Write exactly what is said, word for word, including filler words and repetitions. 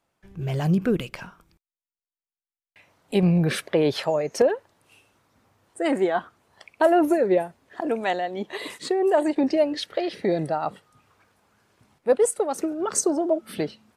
Melanie Bödecker. Im Gespräch heute Silvia. Hallo Silvia. Hallo Melanie. Schön, dass ich mit dir ein Gespräch führen darf. Wer bist du? Was machst du so beruflich?